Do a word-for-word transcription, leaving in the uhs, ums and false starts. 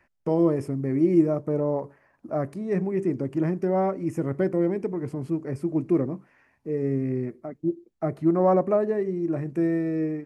todo eso en bebidas, pero aquí es muy distinto. Aquí la gente va y se respeta, obviamente, porque son su, es su cultura, ¿no? Eh, aquí, aquí uno va a la playa y la gente